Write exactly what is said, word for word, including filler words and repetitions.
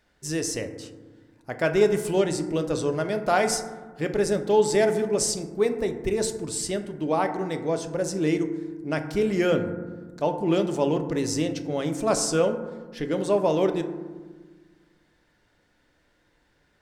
dezessete. A cadeia de flores e plantas ornamentais representou zero vírgula cinquenta e três por cento do agronegócio brasileiro naquele ano. Calculando o valor presente com a inflação, chegamos ao valor de